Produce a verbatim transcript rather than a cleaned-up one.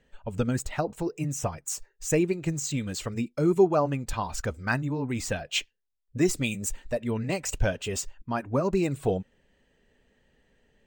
of the most helpful insights, saving consumers from the overwhelming task of manual research. This means that your next purchase might well be informed